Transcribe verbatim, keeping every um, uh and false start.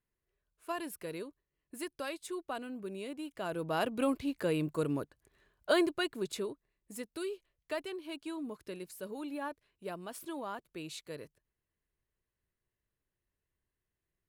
فرض کٔرِو زِ تۄہہِ چھُو پنُن بُنیٲدی کارٕبار برونٛٹھٕے قٲیِم کوٚرمُت، أنٛدۍ پٔکۍ وٕچھِو زِ تُہۍ کَتٮ۪ن ہیٚکِو مُختٔلِف سہوٗلِیات یا مصنوعات پیش کٔرِتھ۔